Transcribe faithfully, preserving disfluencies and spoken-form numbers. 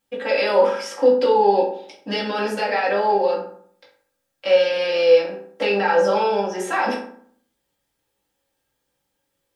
Eu escuto Demônios da Garoa, é, Trem das Onze, sabe?